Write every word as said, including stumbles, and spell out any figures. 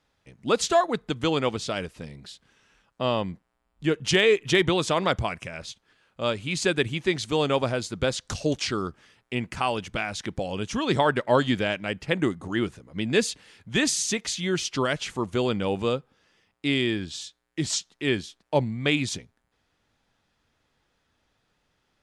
Let's start with the Villanova side of things. Um, you know, Jay Jay Billis on my podcast, uh, he said that he thinks Villanova has the best culture in college basketball, and it's really hard to argue that, and I tend to agree with him. I mean, this this six-year stretch for Villanova is is is amazing.